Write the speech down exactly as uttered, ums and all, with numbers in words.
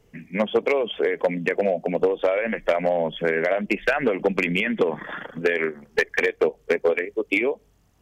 Nosotros, eh, ya como, como todos saben, estamos eh, garantizando el cumplimiento del decreto del Poder Ejecutivo